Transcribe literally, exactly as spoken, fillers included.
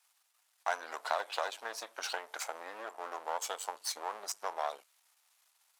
Eine lokal gleichmäßig beschränkte Familie holomorpher Funktionen ist normal.